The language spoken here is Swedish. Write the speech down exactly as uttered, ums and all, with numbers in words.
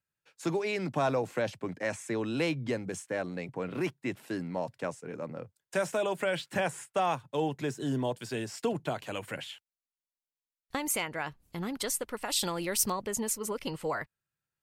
Så gå in på hellofresh punkt se och lägg en beställning på en riktigt fin matkasse redan nu. Testa HelloFresh, testa Oatlys i-mat. Vi säger stort tack HelloFresh. I'm Sandra, and I'm just the professional your small business was looking for.